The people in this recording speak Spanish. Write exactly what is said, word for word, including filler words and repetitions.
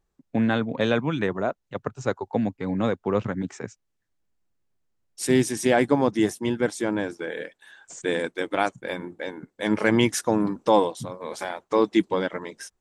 un álbum, el álbum de Brad, y aparte sacó como que uno de puros remixes. Sí, sí, sí, hay como diez mil versiones de, de, de Brad en, en, en remix con todos, o, o sea, todo tipo de remix.